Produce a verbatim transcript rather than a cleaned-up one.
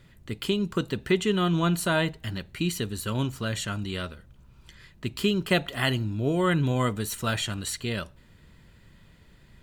The king put the pigeon on one side and a piece of his own flesh on the other. The king kept adding more and more of his flesh on the scale.